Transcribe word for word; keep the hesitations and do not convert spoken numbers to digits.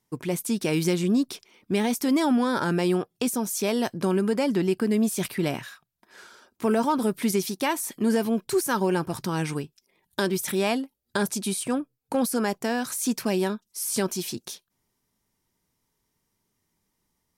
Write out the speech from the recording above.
au plastique à usage unique, mais reste néanmoins un maillon essentiel dans le modèle de l'économie circulaire. Pour le rendre plus efficace, nous avons tous un rôle important à jouer. Industriels, institutions, consommateurs, citoyens, scientifiques.